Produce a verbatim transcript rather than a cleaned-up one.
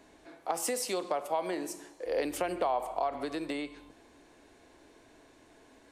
assess your performance in front of or within the